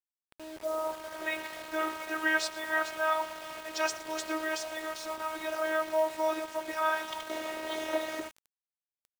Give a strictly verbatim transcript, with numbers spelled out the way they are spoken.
The rear speakers now. Just push the rear speakers so now we get higher more volume from behind.